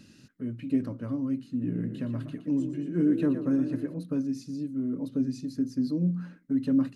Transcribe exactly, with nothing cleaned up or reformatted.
Heu, puis Gaëtan Perrin, ouais, qui, heu, qui a marqué onze buts, heu, qui a pas qui a fait onze passes décisives, heu, onze passes décisives cette saison, heu, qui a marqué